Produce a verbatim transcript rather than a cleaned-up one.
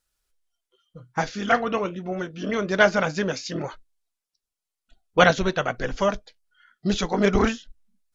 afilango donc libumu bimi on dira ça na zemi ya six mois wana sobeta ba belle forte miso comme rouge